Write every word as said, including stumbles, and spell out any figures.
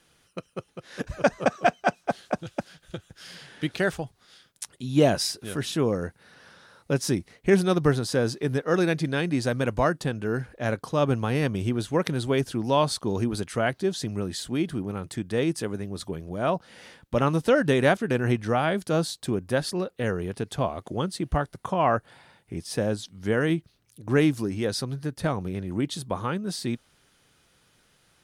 Be careful. Yes, yeah. for sure. Let's see. Here's another person that says, in the early nineteen nineties, I met a bartender at a club in Miami. He was working his way through law school. He was attractive, seemed really sweet. We went on two dates. Everything was going well. But on the third date, after dinner, he drove us to a desolate area to talk. Once he parked the car, he says very gravely he has something to tell me, and he reaches behind the seat